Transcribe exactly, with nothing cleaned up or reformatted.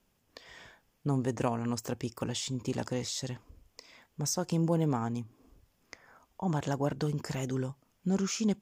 Non vedrò la nostra piccola scintilla crescere, ma so che è in buone mani. Omar la guardò incredulo, non riuscì neppure